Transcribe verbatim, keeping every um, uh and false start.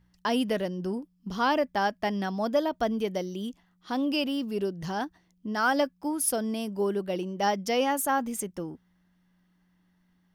ಐದರಂದು ಭಾರತ ತನ್ನ ಮೊದಲ ಪಂದ್ಯದಲ್ಲಿ ಹಂಗೆರಿ ವಿರುದ್ಧ ನಾಲ್ಕು-ಸೊನ್ನೆ ಗೋಲುಗಳಿಂದ ಜಯ ಸಾಧಿಸಿತು.